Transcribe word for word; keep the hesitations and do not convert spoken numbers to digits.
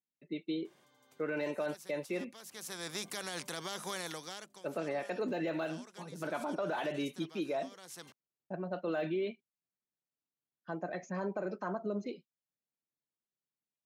T V turunin konsekuensi. Contoh ya, kan itu dari zaman zaman kapan tau udah ada di T V kan. Sama satu lagi Hunter x Hunter itu tamat belum sih?